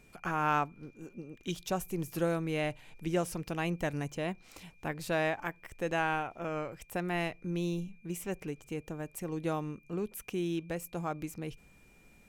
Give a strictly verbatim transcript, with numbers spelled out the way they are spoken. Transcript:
a ich častým zdrojom je, videl som to na internete, takže ak teda uh, chceme my vysvetliť tieto veci ľuďom ľudsky, bez toho, aby sme ich